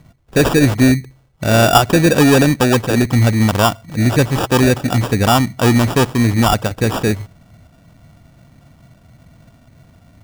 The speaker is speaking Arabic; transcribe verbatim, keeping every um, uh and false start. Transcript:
تشتري جديد اعتذر اولا طولت عليكم هذه المرة. اللي شاف ستوريات في الانستغرام او من صوت مجموعة تحتاج